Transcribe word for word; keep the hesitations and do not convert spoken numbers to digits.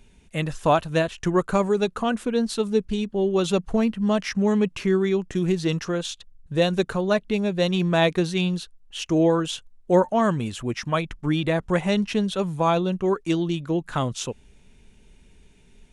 and thought that to recover the confidence of the people was a point much more material to his interest than the collecting of any magazines, stores, or armies which might breed apprehensions of violent or illegal counsel.